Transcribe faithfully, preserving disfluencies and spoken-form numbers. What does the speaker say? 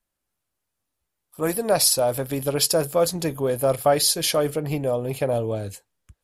Flwyddyn nesaf fe fydd yr Eisteddfod yn digwydd ar faes y Sioe Frenhinol yn Llanelwedd.